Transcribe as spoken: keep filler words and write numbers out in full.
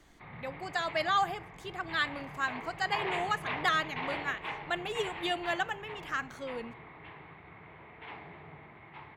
เดี๋ยวกูจะเอาไปเล่าให้ที่ทำงานมึงฟังเขาจะได้รู้ว่าสันดานอย่างมึงอ่ะมันไม่ยืมยืมเงินแล้วมันไม่มีทางคืน